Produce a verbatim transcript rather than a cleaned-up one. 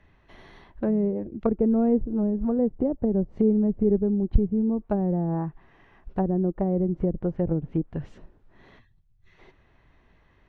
eh, porque no es, no es molestia, pero sí me sirve muchísimo para, para no caer en ciertos errorcitos.